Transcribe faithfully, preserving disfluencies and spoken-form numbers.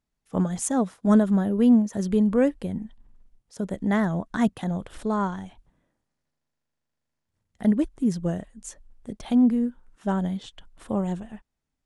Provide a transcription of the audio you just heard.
For myself, one of my wings has been broken, so that now I cannot fly." And with these words, the Tengu vanished forever.